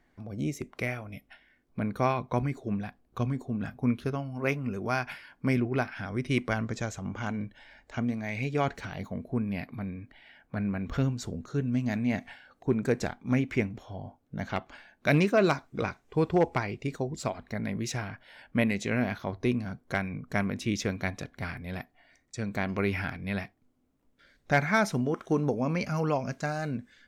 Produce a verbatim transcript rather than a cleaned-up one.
กว่ายี่สิบแก้วเนี่ยมันก็ก็ไม่คุ้มละก็ไม่คุ้มละคุณจะต้องเร่งหรือว่าไม่รู้ละหาวิธีการประชาสัมพันธ์ทำยังไงให้ยอดขายของคุณเนี่ยมันมันมันเพิ่มสูงขึ้นไม่งั้นเนี่ยคุณก็จะไม่เพียงพอนะครับอันนี้ก็หลักหลักทั่วๆไปที่เขาสอนกันในวิชา Managerial Accounting ครับการการบัญชีเชิงการจัดการนี่แหละเชิงการบริหารนี่แหละแต่ถ้าสมมุติคุณบอกว่าไม่เอาหรอกอาจารย์